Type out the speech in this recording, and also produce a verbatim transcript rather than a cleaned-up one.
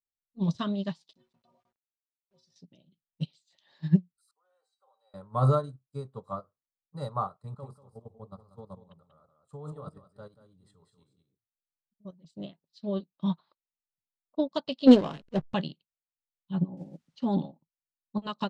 もう酸味が好きな方はおすすめです。それしかもね、混ざり気とか、ね、まあ、添加物がほぼほぼなさそうなものだから、腸には絶対いいでしょうし。そうですね。そう、あ、効果的にはやっぱり、あの、腸のお腹